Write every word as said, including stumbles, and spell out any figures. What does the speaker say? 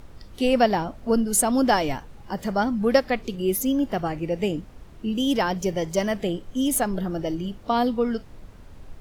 ಕೇವಲ ಒಂದು ಸಮುದಾಯ ಅಥವಾ ಬುಡಕಟ್ಟಿಗೆ ಸೀಮಿತವಾಗಿರದೆ, ಇಡೀ ರಾಜ್ಯದ ಜನತೆ ಈ ಸಂಭ್ರಮದಲ್ಲಿ ಪಾಲ್ಗೊಳ್ಳು